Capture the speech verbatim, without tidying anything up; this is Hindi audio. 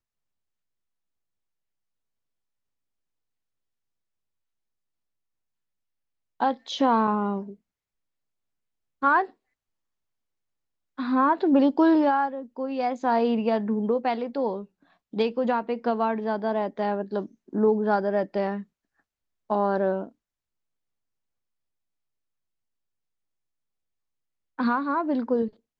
अच्छा। हाँ हाँ, तो बिल्कुल यार, कोई ऐसा एरिया ढूंढो पहले तो। देखो जहाँ पे कबाड़ ज्यादा रहता है, मतलब लोग ज्यादा रहते हैं। और हाँ हाँ बिल्कुल।